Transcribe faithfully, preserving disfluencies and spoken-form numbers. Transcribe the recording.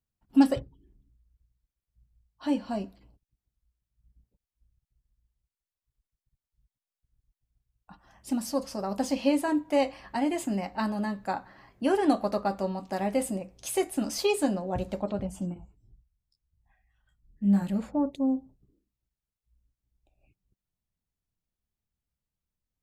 まさはいはい。あ、すいません、そうだそうだ。私、閉山って、あれですね。あの、なんか、夜のことかと思ったら、あれですね。季節の、シーズンの終わりってことですね。なるほど。